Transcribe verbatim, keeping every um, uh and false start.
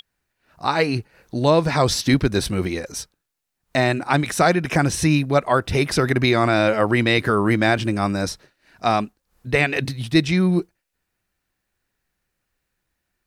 I love how stupid this movie is. And I'm excited to kind of see what our takes are going to be on a, a remake or a reimagining on this. Um, Dan, did, did you...